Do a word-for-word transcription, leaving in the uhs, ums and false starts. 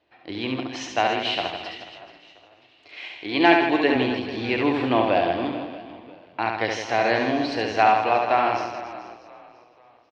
Jim starý šat. Jinak bude mít díru v novém a ke starému se záplata